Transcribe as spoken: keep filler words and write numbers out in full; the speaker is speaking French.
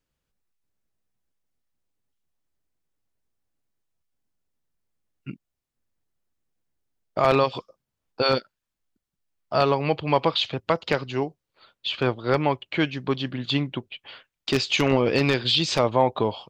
Alors, euh, alors moi, pour ma part, je fais pas de cardio. Je fais vraiment que du bodybuilding. Donc, question euh, énergie, ça va encore.